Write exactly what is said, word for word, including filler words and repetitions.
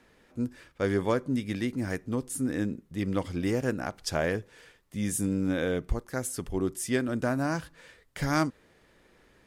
weil wir wollten die Gelegenheit nutzen, in dem noch leeren Abteil diesen äh, Podcast zu produzieren. Und danach kam